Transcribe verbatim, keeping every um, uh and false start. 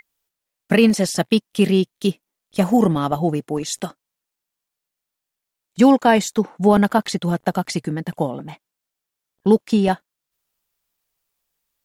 Prinsessa Pikkiriikki ja hurmaava huvipuisto. Julkaistu vuonna kaksituhattakaksikymmentäkolme. Lukija